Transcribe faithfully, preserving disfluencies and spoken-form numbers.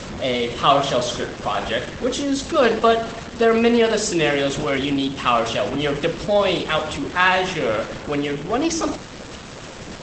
a PowerShell script project, which is good, but there are many other scenarios where you need PowerShell. When you're deploying out to Azure, when you're running something